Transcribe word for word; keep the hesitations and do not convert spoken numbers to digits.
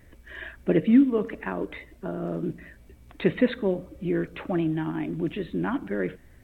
But if you look out um, to fiscal year twenty-nine, which is not very